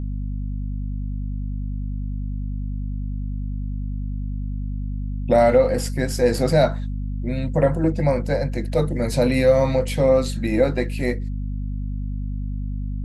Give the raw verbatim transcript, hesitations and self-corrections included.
Claro, es que es eso, o sea, mm, por ejemplo, últimamente en TikTok me han salido muchos videos de que